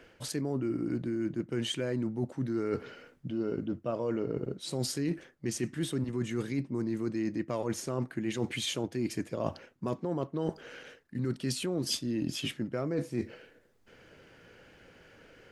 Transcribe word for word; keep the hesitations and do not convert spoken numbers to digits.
forcément de, de, de punchline ou beaucoup de, de, de paroles euh, sensées, mais c'est plus au niveau du rythme, au niveau des, des paroles simples, que les gens puissent chanter, et cetera. Maintenant, maintenant, une autre question, si, si je puis me permettre, c'est